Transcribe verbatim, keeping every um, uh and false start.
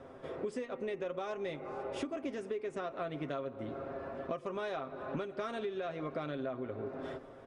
उसे अपने दरबार में शुक्र के जज्बे के साथ आने की दावत दी और फरमाया मन कान लिल्लाहि व कान अल्लाहु लहू।